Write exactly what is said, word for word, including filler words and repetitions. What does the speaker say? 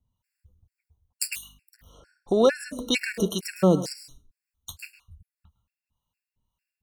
Huwezi kupika tikiti maji.